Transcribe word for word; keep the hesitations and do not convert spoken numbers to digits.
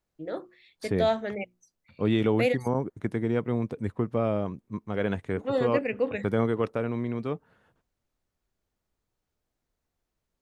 ¿no? De Sí. todas maneras. Oye, y lo Pero último que te quería preguntar, disculpa, M- Macarena, es que no, no te justo preocupes. te tengo que cortar en un minuto.